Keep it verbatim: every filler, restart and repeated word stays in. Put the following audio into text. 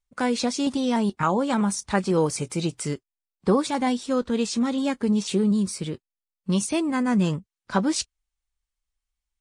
会社 シーディーアイ 青山スタジオを設立。同社代表取締役に就任する。にせんななねん、株式